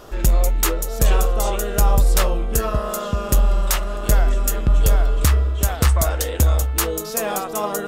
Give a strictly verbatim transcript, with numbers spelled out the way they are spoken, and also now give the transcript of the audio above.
Say I started off so young. Yeah, yeah, yeah. Say I started